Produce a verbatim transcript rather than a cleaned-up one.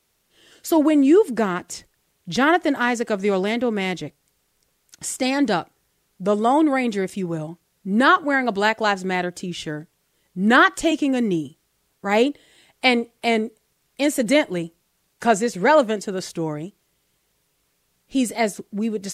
So when you've got Jonathan Isaac of the Orlando Magic stand up, the Lone Ranger, if you will, not wearing a Black Lives Matter t-shirt, not taking a knee, right? And and incidentally, because it's relevant to the story, he's, as we would